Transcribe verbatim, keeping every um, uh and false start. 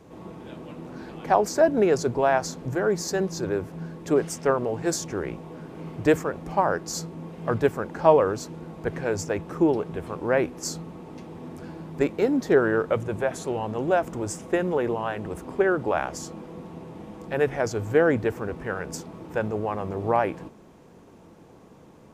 Chalcedony is a glass very sensitive to its thermal history. Different parts are different colors because they cool at different rates. The interior of the vessel on the left was thinly lined with clear glass, and it has a very different appearance than the one on the right.